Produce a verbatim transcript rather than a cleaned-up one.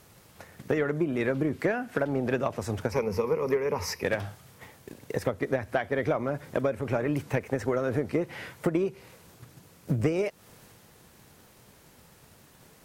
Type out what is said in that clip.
Det gjør det billigere å bruke, for det er mindre data som skal sendes over, og det gjør det raskere. Jeg skal ikke, dette er ikke reklame, jeg bare forklarer litt teknisk hvordan det funker. Fordi ved